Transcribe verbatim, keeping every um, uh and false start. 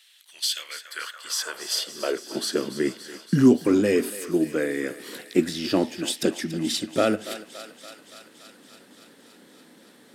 Conservateur qui savait si mal conserver, hurlait Flaubert, exigeant une statue municipale